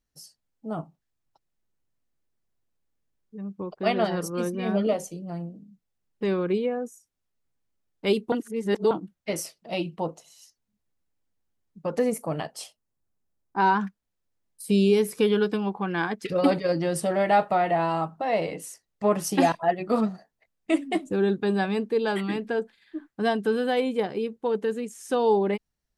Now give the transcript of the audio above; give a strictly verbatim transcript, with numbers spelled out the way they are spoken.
No. Enfoque en Bueno, sí, sí, desarrollar démosle así, no hay... teorías e hipótesis. ¿No? Eso, e hipótesis. Hipótesis con H. Ah, sí, es que yo lo tengo con H. Yo, yo, yo solo era para, pues, por si algo. Sobre el pensamiento y las metas. O sea, entonces ahí ya hipótesis sobre